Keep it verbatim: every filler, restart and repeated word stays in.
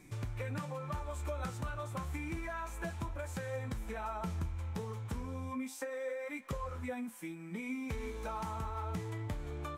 Que no volvamos con las manos vacías de tu presencia, por tu misericordia infinita.